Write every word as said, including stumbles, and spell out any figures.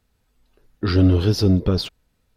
Je ne raisonne pas sous